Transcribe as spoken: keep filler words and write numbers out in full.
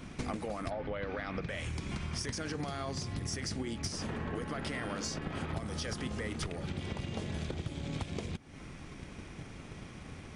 I'm going all the way around the bay. six hundred miles in six weeks with my cameras on the Chesapeake Bay Tour.